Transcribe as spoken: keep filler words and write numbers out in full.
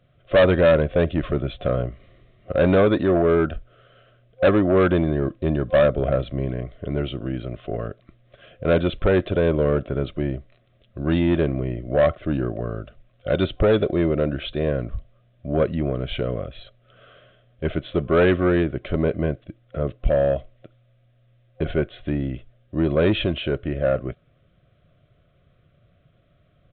Father God, I thank you for this time. I know that your word, every word in your in your Bible has meaning, and there's a reason for it. And I just pray today, Lord, that as we read and we walk through your word, I just pray that we would understand what you want to show us. If it's the bravery, the commitment of Paul, if it's the relationship he had with